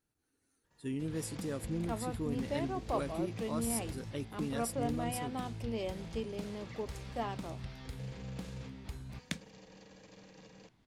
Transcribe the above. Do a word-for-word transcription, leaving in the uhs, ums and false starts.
The University of New Mexico in Albuquerque hosts the Aquinas Newman Center.